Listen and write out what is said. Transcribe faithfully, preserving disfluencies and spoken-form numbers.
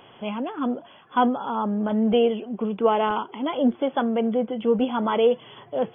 है ना, हम हम आ, मंदिर, गुरुद्वारा, है ना, इनसे संबंधित जो भी हमारे